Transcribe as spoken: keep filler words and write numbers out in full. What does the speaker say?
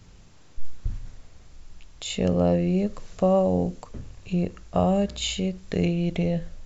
человек паук и а четыре